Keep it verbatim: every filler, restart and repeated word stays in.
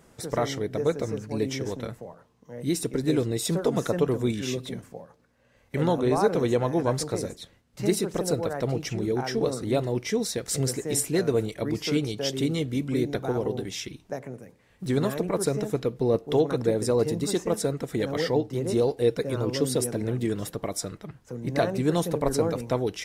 спрашивает об этом для чего-то. Есть определенные симптомы, которые вы ищете. И многое из этого я могу вам сказать. десять процентов тому, чему я учу вас, я научился в смысле исследований, обучения, чтения Библии и такого рода вещей. девяносто процентов это было то, когда я взял эти десять процентов, и я пошел и делал это, и научился остальным девяноста процентам. Итак, девяносто процентов того,